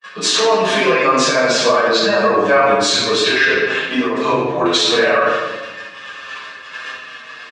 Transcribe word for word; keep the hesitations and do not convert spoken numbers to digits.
But strong feeling unsatisfied is never without its superstition, either of hope or despair.